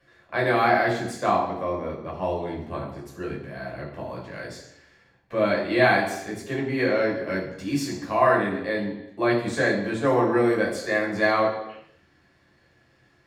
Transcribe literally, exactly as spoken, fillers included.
I know I, I should stop with all the, the Halloween puns. It's really bad. I apologize. But yeah, it's it's going to be a, a decent card. And, and like you said, there's no one really that stands out.